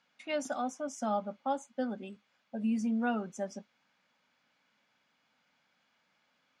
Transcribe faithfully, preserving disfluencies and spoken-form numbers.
Demetrius also saw the possibility of using Rhodes as a